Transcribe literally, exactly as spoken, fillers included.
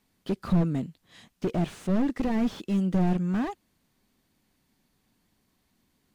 gekommen, die erfolgreich in der Mathe